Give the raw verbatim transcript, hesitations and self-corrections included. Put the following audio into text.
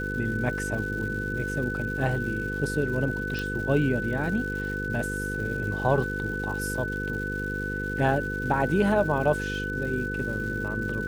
للمكسب والمكسب، وكان اهلي خسر وانا ما كنتش صغير يعني، بس انهارت وتعصبت. ده بعديها معرفش زي كده من عند ربنا.